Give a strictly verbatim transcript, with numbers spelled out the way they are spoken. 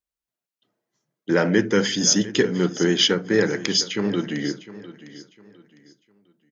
La métaphysique ne peut échapper à la question de Dieu.